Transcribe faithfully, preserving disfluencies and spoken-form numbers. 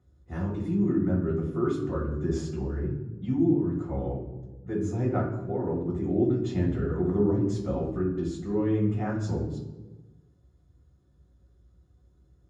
Now, if you remember the first part of this story, you will recall that Zidoc quarreled with the old enchanter over the right spell for destroying castles.